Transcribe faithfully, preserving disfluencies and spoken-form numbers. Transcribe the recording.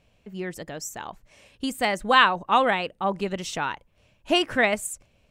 years ago self. He says, wow, all right, I'll give it a shot. Hey, Chris,